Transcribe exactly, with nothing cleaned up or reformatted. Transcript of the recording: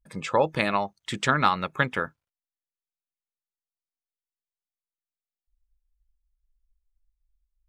the control panel to turn on the printer.